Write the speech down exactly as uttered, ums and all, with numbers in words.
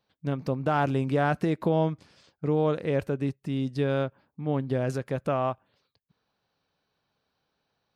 nem tudom, darling játékomról, érted, itt így mondja ezeket a